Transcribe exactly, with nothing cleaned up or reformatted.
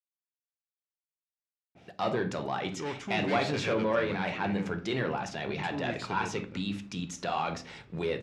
other delights. And Wife of the Show, Lori and I had them for dinner last night. We had uh, classic beef Dietz dogs with